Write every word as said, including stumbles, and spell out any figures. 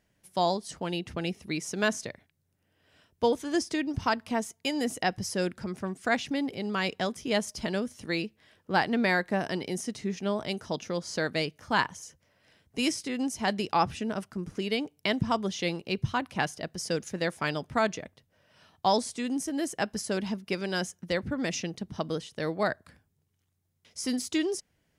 fall twenty twenty-three semester. Both of the student podcasts in this episode come from freshmen in my L T S ten oh three, Latin America, an Institutional and Cultural Survey class. These students had the option of completing and publishing a podcast episode for their final project. All students in this episode have given us their permission to publish their work. Since students